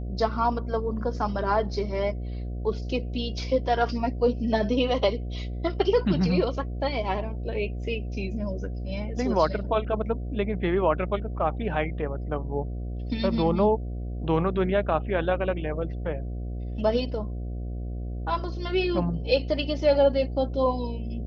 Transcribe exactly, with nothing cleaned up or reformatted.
जहाँ मतलब उनका साम्राज्य है उसके पीछे तरफ में कोई नदी बह रही मतलब कुछ भी हो सकता है यार, मतलब एक से एक चीजें हो सकती हैं लेकिन सोचने में। वाटरफॉल का मतलब, लेकिन फिर भी वाटरफॉल का काफी हाइट है मतलब वो, हम्म तो हम्म दोनों हम्म, दोनों दुनिया काफी अलग अलग लेवल्स पे है। वही तो। हम उसमें भी तो एक तरीके से अगर देखो तो